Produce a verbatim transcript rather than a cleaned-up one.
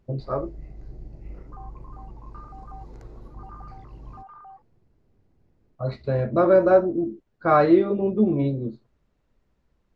não sabe? Faz tempo. Na verdade, caiu num domingo.